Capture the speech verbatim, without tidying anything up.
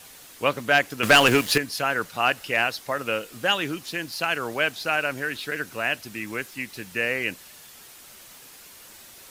Welcome back to the Valley Hoops Insider Podcast, part of the Valley Hoops Insider website. I'm Harry Schrader, glad to be with you today. And